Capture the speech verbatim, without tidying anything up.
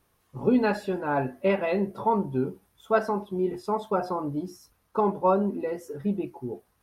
Rue Nationale R N trente-deux, soixante mille cent soixante-dix Cambronne-lès-Ribécourt